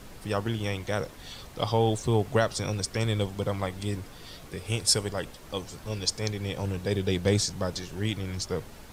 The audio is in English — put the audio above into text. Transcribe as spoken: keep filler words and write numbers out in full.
y'all really ain't got it, the whole full grasp and understanding of it, but I'm like getting the hints of it, like of understanding it on a day-to-day basis by just reading and stuff.